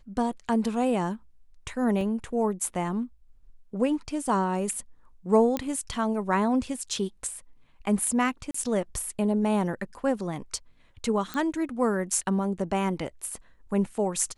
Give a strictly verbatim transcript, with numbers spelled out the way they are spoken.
But Andrea, turning towards them, winked his eyes, rolled his tongue around his cheeks, and smacked his lips in a manner equivalent to a hundred words among the bandits when forced